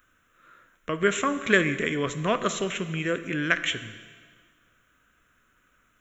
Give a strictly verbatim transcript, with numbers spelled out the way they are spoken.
But we found clearly that it was not a social media election.